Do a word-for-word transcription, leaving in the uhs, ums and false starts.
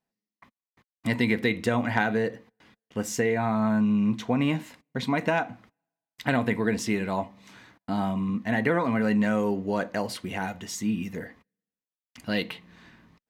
I think if they don't have it, let's say on twentieth or something like that, I don't think we're going to see it at all. Um, and I don't really know what else we have to see either. Like,